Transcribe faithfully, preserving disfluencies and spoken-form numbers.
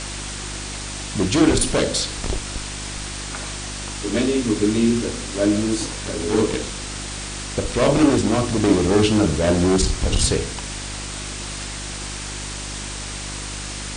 With due respect to many who believe that values have eroded, the problem is not with the erosion of values per se.